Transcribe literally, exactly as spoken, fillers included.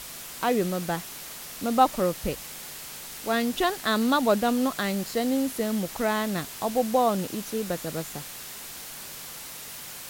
awe meba meba korope wantwan amma bodam no ankyerɛ ne nsɛm mu koraa na ɔbobɔɔ no itiri basabasa